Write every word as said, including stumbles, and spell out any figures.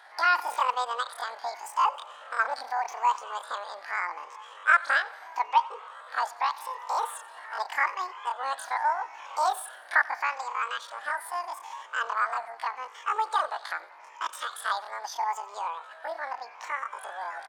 Gareth is going to be the next M P for Stoke, and I'm looking forward to working with him in Parliament. Our plan for Britain post-Brexit is an economy that works for all, is proper funding of our National Health Service and of our local government, and we don't become a tax haven on the shores of Europe. We want to be part of the world.